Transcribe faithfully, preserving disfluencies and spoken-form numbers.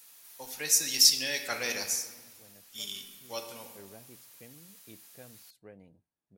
Ofrece diecinueve carreras y cuatro